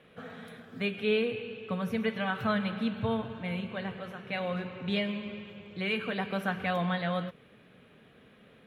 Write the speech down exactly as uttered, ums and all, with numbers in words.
de que, como siempre he trabajado en equipo, me dedico a las cosas que hago bien, le dejo las cosas que hago mal a otros.